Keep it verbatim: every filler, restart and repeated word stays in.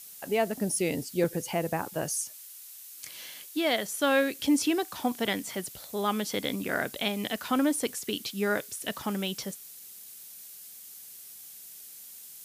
the other concerns Europe has had about this? Yeah, so consumer confidence has plummeted in Europe, and economists expect Europe's economy to